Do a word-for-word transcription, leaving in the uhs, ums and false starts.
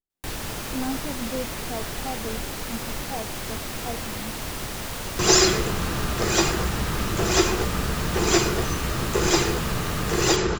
Much of this felt heavy and her head was tightening.